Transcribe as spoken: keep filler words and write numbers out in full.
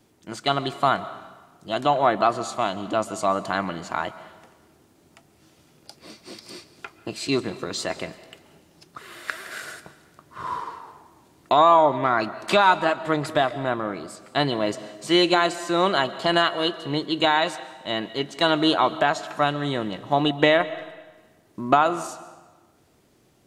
It's gonna be fun. Yeah, don't worry, Bowser's fun. He does this all the time when he's high. Excuse me for a second. Oh my god, that brings back memories. Anyways, see you guys soon. I cannot wait to meet you guys. And it's gonna be our best friend reunion. Homie Bear, Buzz,